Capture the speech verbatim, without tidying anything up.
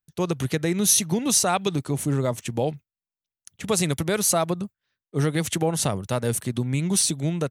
toda, porque daí no segundo sábado que eu fui jogar futebol, tipo assim, no primeiro sábado, eu joguei futebol no sábado, tá? Daí eu fiquei domingo, segunda,